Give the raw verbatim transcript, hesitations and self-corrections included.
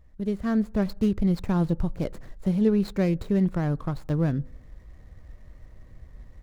With his hands thrust deep in his trouser pockets, Sir Hilary strode to and fro across the room.